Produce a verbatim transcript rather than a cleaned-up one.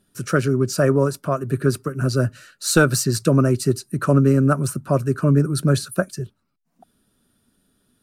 The Treasury would say, well, it's partly because Britain has a services-dominated economy, and that was the part of the economy that was most affected.